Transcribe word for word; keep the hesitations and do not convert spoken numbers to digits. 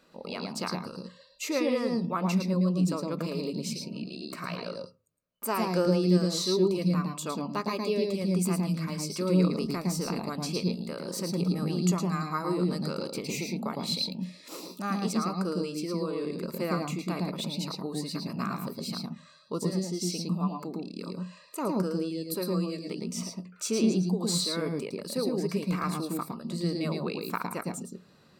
样价格，确认完全没有问题之后，就可以领行李离开了。在隔离的十五天当中，大概第二天、第三天开始，就会有李干事来关切你的身体有没有异状啊，还会有那个简讯关心。那一讲到隔离，其实我有一个非常具代表性的小故事想跟大家分享。我真的是心慌不已哦！在我隔离的最后一天凌晨，其实已经过十二点了，所以我是可以踏出房门，就是没有违法这样子。